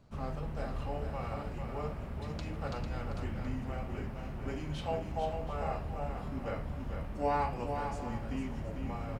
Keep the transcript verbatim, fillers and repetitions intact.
ตั้งแต่เข้ามาอิงว่าที่นี่พนักงานเฟรนลี่มากเลยและอิงชอบห้องมากคือแบบกว้างแล้วฟาซิลิตี้ครบมาก